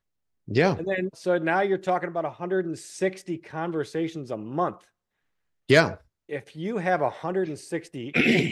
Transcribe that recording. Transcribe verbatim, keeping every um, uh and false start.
Yeah. And then, so now you're talking about one hundred sixty conversations a month. Yeah. If you have one hundred sixty